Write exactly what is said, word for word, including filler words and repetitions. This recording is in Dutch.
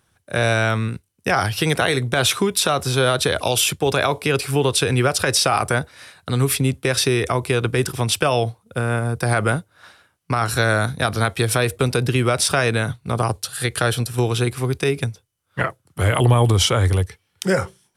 Um, ja, ging het eigenlijk best goed. Zaten ze, had je als supporter elke keer het gevoel dat ze in die wedstrijd zaten. En dan hoef je niet per se elke keer de betere van het spel uh, te hebben. Maar uh, ja, dan heb je vijf punten uit drie wedstrijden. Nou, daar had Rick Kruijs van tevoren zeker voor getekend. Ja, wij allemaal dus eigenlijk. Ja.